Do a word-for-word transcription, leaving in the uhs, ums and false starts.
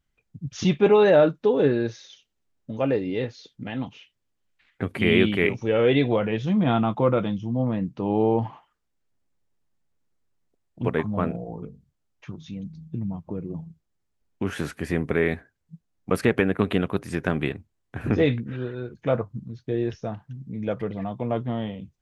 Sí, pero de alto es, póngale diez menos. Ok, ok. Y yo fui a averiguar eso y me van a cobrar en su momento uy, Por ahí cuando. como ochocientos, no me acuerdo. Uy, es que siempre. Pues que depende con quién lo cotice también. Sí, eh, claro, es que ahí está. Y la persona con la que me,